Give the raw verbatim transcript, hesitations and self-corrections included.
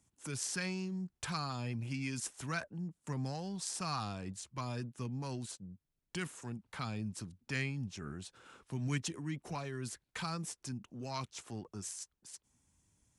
the same time he is threatened from all sides by the most different kinds of dangers from which it requires constant watchful assistance.